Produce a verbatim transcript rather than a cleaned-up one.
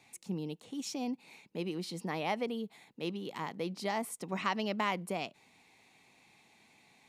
communication. Maybe it was just naivety. Maybe uh, they just were having a bad day.